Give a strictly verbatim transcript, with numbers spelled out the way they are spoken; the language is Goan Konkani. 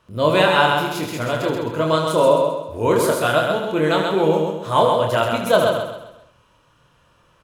नव्या अर्थीक शिक्षणाच्या उपक्रमांचो व्हड सकारात्मक परिणाम पळोवन हांव अजापीत जालां.